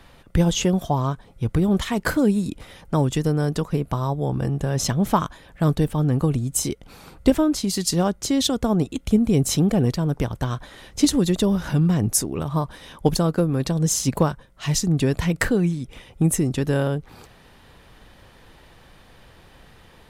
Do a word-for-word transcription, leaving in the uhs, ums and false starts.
不要喧哗，也不用太刻意，那我觉得呢就可以把我们的想法让对方能够理解。对方其实只要接受到你一点点情感的这样的表达，其实我觉得就会很满足了哈。我不知道各位有没有这样的习惯，还是你觉得太刻意，因此你觉得